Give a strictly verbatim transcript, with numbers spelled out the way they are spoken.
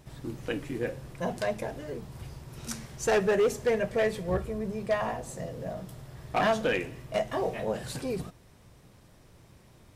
I think you have. I think I do. So, but it's been a pleasure working with you guys, and uh, I'm staying. Oh, well, excuse me.